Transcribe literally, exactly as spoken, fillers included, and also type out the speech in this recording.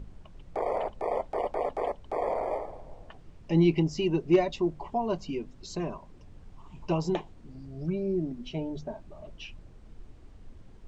And you can see that the actual quality of the sound doesn't really change that much